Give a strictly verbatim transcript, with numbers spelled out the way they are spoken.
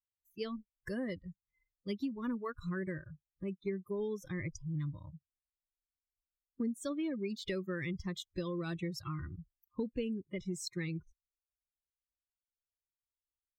feel good, like you want to work harder, like your goals are attainable. When Sylvia reached over and touched Bill Rogers' arm, hoping that his strength